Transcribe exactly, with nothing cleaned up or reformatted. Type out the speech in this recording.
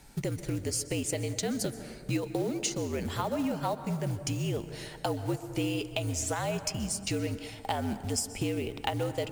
them through the space. And in terms of your own children, how are you helping them deal uh, with their anxieties during um, this period? I know that